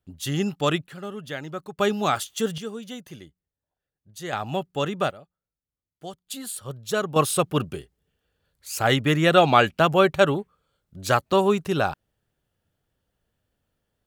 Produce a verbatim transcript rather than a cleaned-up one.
ଜିନ୍ ପରୀକ୍ଷଣରୁ ଜାଣିବାକୁ ପାଇ ମୁଁ ଆଶ୍ଚର୍ଯ୍ୟ ହୋଇଯାଇଥିଲି ଯେ ଆମ ପରିବାର ପଚିଶ ହଜାର ବର୍ଷ ପୂର୍ବେ ସାଇବେରିଆର ମାଲ୍‌ଟା ବୟ୍ ଠାରୁ ଜାତ ହୋଇଥିଲା।